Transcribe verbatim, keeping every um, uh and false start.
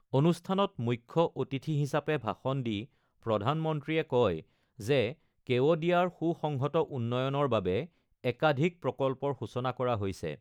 অনুষ্ঠানত মুখ্য অতিথি হিচাপে ভাষণ দি প্ৰধানমন্ত্ৰীয়ে কয় যে কেৱডিয়াৰ সুসংহত উন্নয়নৰ বাবে একাধিক প্ৰকল্পৰ সূচনা কৰা হৈছে।